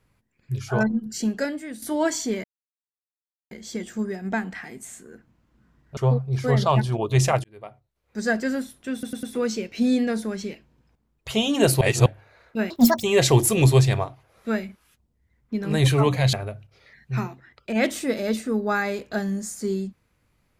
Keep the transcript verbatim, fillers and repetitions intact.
你说。嗯，请根据缩写写出原版台词。说你说上句我对下句对吧？不是，就是就是缩写，拼音的缩写。拼音的缩写？对，你说拼音的首字母缩写吗？对，你能？那你说说看啥的？好 ，H H Y N C